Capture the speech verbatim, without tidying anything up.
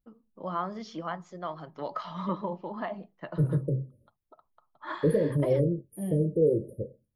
我好像是喜欢吃那种很多口味的，而且台而且湾相嗯。对口